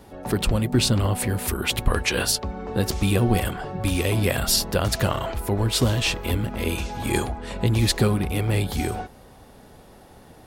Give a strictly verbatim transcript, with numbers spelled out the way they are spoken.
for twenty percent off your first purchase. That's B-O-M-B-A-S dot com forward slash M-A-U and use code M A U.